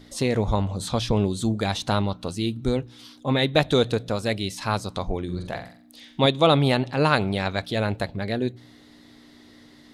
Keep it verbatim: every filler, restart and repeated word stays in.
célrohamhoz hasonló zúgás támadt az égből, amely betöltötte az egész házat, ahol ültek. Majd valamilyen lángnyelvek jelentek meg előtt,